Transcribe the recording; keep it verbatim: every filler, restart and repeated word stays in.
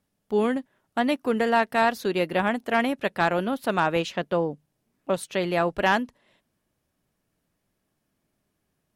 પૂર્ણ અને કુંડલાકાર સૂર્યગ્રહણ ત્રણેય પ્રકારોનો સમાવેશ હતો. ઓસ્ટ્રેલિયા ઉપરાંત